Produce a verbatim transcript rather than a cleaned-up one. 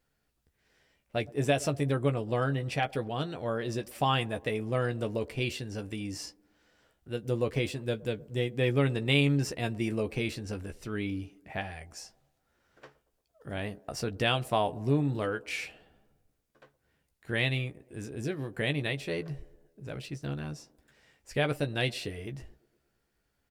Like, is that something they're going to learn in chapter one, or is it fine that they learn the locations of these, the, the location, the, the, they, they learn the names and the locations of the three hags, right? So downfall, Loom Lurch, Granny, is, is it Granny Nightshade? Is that what she's known as? Skabatha Nightshade.